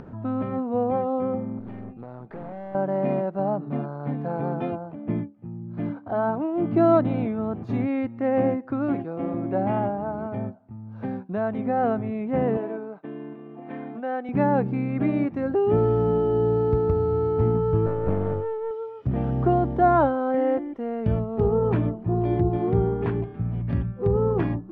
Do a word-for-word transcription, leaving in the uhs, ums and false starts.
部を曲がればまた暗渠に落ちていくようだ。何が見える、何が響いてる、答えてよ。